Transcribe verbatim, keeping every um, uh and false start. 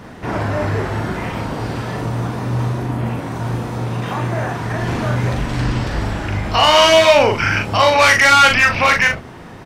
Oh! Oh my god, you fucking...